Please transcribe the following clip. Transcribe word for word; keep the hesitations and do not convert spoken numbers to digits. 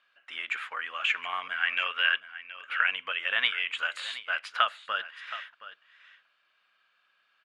At the age of four, you lost your mom, and I know that I know that for anybody at any age, that's that's tough. But